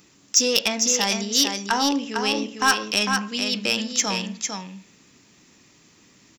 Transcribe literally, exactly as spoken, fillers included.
J M Sali, Au Yue Pak and Wee Beng Chong.